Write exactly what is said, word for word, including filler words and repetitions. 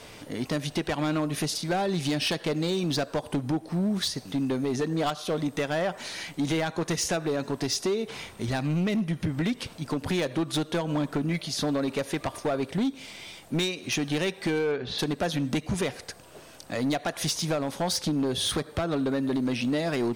est invité permanent du festival, il vient chaque année, il nous apporte beaucoup, c'est une de mes admirations littéraires, il est incontestable et incontesté, il amène du public, y compris à d'autres auteurs moins connus qui sont dans les cafés parfois avec lui, mais je dirais que ce n'est pas une découverte. Il n'y a pas de festival en France qui ne souhaite pas, dans le domaine de l'imaginaire et